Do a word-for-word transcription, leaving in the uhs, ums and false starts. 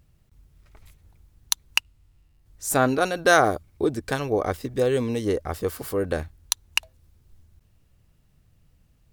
Sandan da a odzi kan wɔ afe biara mu no yɛ afe fofor da.